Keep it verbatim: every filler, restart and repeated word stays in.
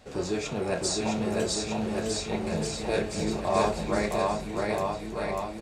Position of that position of that position of that position. You off, right off, right off, right off.